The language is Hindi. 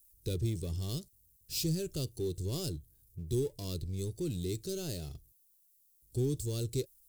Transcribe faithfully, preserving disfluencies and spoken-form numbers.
तभी वहां शहर का कोतवाल दो आदमियों को लेकर आया। कोतवाल के